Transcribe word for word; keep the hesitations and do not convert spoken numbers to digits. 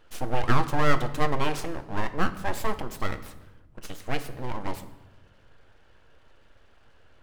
for the out-of-world determination were it not for a circumstance which has recently arisen.